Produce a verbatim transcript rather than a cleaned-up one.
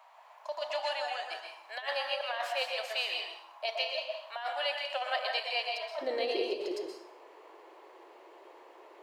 koko jogori wulde nange ngel ma feeñi no feewi e tigi ma nguleki tolno e degreji capanɗe nayi e jettati